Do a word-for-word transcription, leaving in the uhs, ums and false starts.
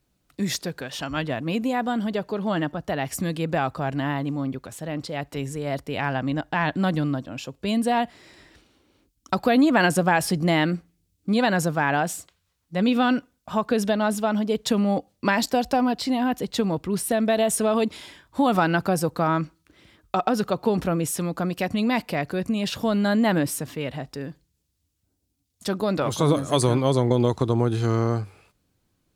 üstökös a magyar médiában, hogy akkor holnap a Telex mögé be akarna állni mondjuk a Szerencsejáték zé er té állami áll, nagyon-nagyon sok pénzzel, akkor nyilván az a válasz, hogy nem. Nyilván az a válasz. De mi van, ha közben az van, hogy egy csomó más tartalmat csinálhatsz, egy csomó plusz emberrel, szóval, hogy hol vannak azok a, a, azok a kompromisszumok, amiket még meg kell kötni, és honnan nem összeférhető. Csak gondolkodom. Most azon, azon, azon gondolkodom, hogy...